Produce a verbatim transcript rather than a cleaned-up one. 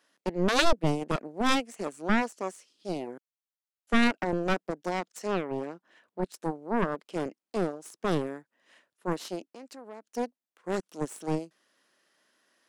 It may be that Riggs has lost us here, thought on Lepidopteria, which the world can ill spare, for she interrupted breathlessly,